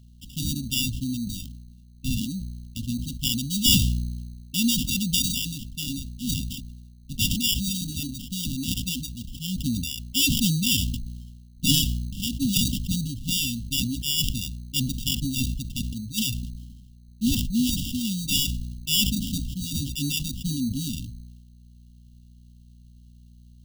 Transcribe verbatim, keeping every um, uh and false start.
created by a human being. And it's incapable of that. Almost everybody on this planet is. But that's not really what we're saying, and that's not what we're talking about. Also note that copyrights can be held by the author of the copyright protected work. If we assume that authorship created another human being,